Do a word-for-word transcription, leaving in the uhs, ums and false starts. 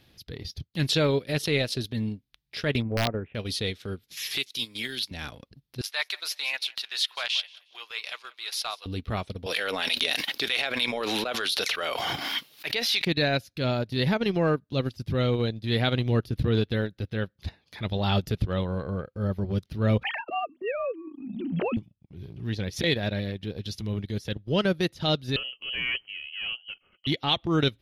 based. And so S A S has been treading water, shall we say, for fifteen years now. Does that give us the answer to this question? Will they ever be a solidly profitable airline again? Do they have any more levers to throw? I guess you could ask, uh, do they have any more levers to throw, and do they have any more to throw that they're that they're kind of allowed to throw or, or, or ever would throw? The reason I say that, I, I just a moment ago said one of its hubs is the operative